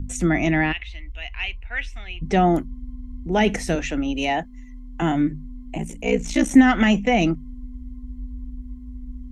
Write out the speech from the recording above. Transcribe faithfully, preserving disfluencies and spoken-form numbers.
customer interaction. But I personally don't like social media. Um, it's it's just not my thing.